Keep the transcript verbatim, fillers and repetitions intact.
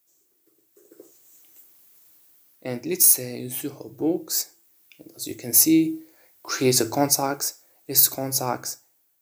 And let's say Suho Books, and as you can see, create a contacts, this contacts